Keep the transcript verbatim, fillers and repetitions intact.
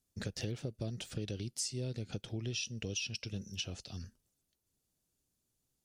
den Cartellverband Fredericia der katholischen deutschen Studentenschaft an.